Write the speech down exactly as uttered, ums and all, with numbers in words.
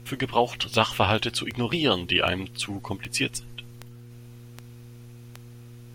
für gebraucht, Sachverhalte zu ignorieren, die einem zu kompliziert sind.